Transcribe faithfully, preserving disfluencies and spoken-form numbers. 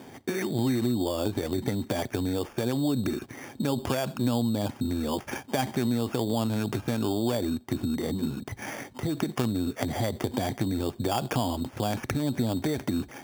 It really was everything Factor Meals said it would be. No prep, no mess meals. Factor Meals are one hundred percent ready to heat and eat. Take it from me and head to factor meals dot com slash Pantheon fifty